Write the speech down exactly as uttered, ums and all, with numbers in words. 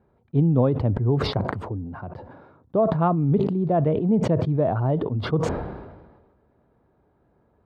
in Neutempelhof stattgefunden hat. Dort haben Mitglieder der Initiative Erhalt und Schutz